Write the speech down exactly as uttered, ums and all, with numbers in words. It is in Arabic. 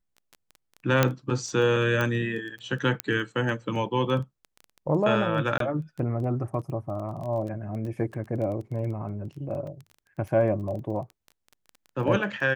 لا بس آه، يعني شكلك فاهم في الموضوع ده. والله انا فلا. اشتغلت في المجال ده فتره، فا اه يعني عندي فكره كده او اتنين عن ال- خفايا الموضوع. طب أقول لك حاجة،